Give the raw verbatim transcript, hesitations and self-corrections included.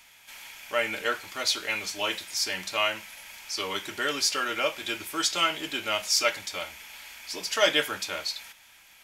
running the air compressor and this light at the same time. So it could barely start it up. It did the first time, it did not the second time. So let's try a different test.